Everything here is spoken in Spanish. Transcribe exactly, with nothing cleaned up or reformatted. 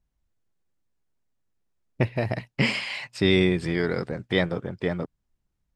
Sí, sí, bro, te entiendo, te entiendo.